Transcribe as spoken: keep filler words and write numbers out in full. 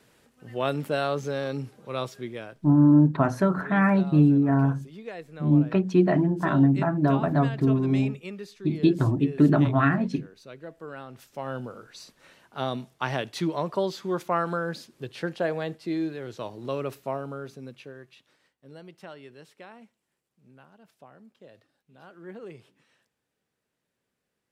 one thousand. What else we got? Ừ, thỏa sơ khai thì uh, cách trí tuệ nhân tạo này ban đầu bắt đầu từ ý, ý tưởng ý tự động hóa ấy chị. So I grew up around farmers. Um, I had two uncles who were farmers. The church I went to, there was a load of farmers in the church. And let me tell you, this guy, not a farm kid, not really.